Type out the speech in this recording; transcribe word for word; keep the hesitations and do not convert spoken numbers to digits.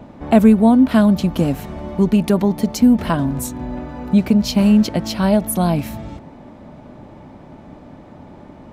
Every one pound you give will be doubled to two pounds. You can change a child's life